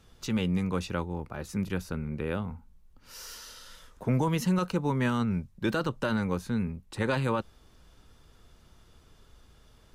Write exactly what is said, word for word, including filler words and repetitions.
쯤에 있는 것이라고 말씀드렸었는데요. 곰곰이 생각해보면 느닷없다는 것은 제가 해왔